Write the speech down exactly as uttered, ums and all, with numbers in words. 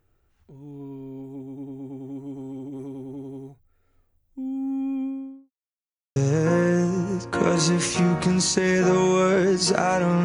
Ooh. Ooh. 'Cause if you can say the words, I don't